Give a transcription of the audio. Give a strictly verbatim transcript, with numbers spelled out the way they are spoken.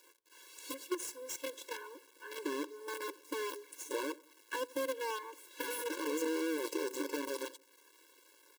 Once my soul sketched out, I did one thing. What? I paid it off.